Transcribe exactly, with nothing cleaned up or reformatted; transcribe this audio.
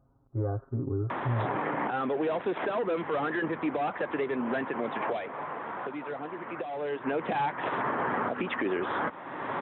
Yeah, sweet Woo. Yeah. Um, but we also sell them for one hundred fifty bucks after they've been rented once or twice. So these are one hundred fifty dollars, no tax, uh, beach cruisers.